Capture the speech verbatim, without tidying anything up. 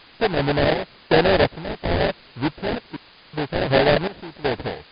તો નમૂનાઓ તેને રચના વિઠ્ઠલ હોવાનું સૂચવે છે.